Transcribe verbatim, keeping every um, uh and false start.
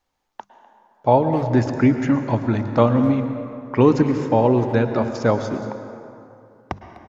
Paulus' description of Leutoromy closely follows that of Celsus.